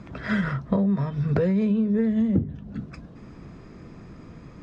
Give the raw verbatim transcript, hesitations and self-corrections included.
Oh, my baby.